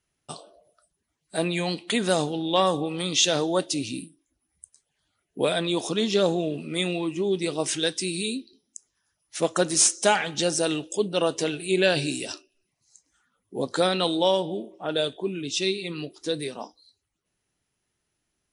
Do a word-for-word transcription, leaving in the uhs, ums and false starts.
أن ينقذه الله من شهوته وأن يخرجه من وجود غفلته فقد استعجز القدرة الإلهية، وكان الله على كل شيء مقتدرا.